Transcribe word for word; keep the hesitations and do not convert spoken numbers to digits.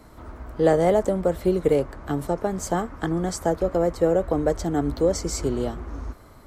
L'Adela té un perfil grec, em fa pensar en una estàtua que vaig veure quan vaig anar amb tu a Sicília.